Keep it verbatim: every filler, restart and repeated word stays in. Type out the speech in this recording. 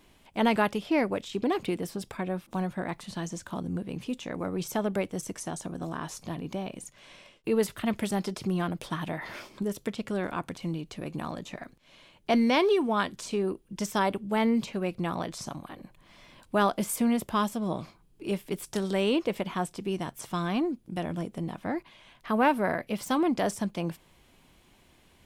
And I got to hear what she'd been up to. This was part of one of her exercises called The Moving Future, where we celebrate the success over the last ninety days. It was kind of presented to me on a platter, this particular opportunity to acknowledge her. And then you want to decide when to acknowledge someone. Well, as soon as possible. If it's delayed, if it has to be, that's fine. Better late than never. However, if someone does something